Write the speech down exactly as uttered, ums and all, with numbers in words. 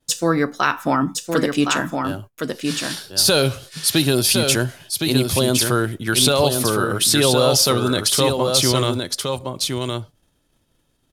for your platform for, for the future platform, yeah. for the future. Yeah. So speaking of the future, so, speaking any of the plans future, for yourself plans or for C L S over the next twelve months you want to, next twelve months you want to